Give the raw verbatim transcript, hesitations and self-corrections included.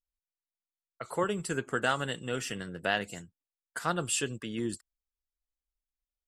According to the predominant notion in the Vatican, condoms shouldn't be used.